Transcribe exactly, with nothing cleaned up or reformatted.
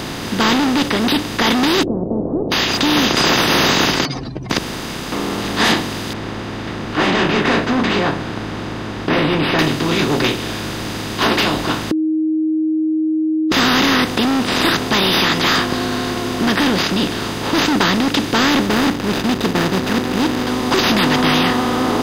बालू में कंजी करने आईना गिरकर टूट गया, पहली निशानी पूरी हो गई। अब क्या होगा? सारा दिन सख्त परेशान रहा, मगर उसने हुस्न बानो के बार बार पूछने के बावजूद भी कुछ न बताया।